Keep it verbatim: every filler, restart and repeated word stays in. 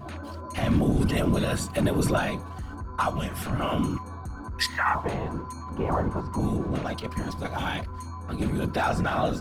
had moved in with us, and it was like, I went from shopping, getting ready for school, when like your parents were like, all right, I'll give you a thousand dollars